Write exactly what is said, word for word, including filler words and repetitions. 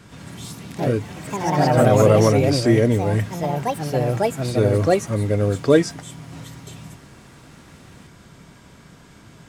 But that's kind of what I wanted to see anyway. So I'm going to replace. So I'm going to replace.